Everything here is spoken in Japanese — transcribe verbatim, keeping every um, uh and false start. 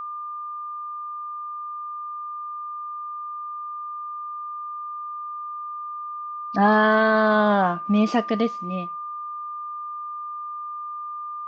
ああ、名作ですね。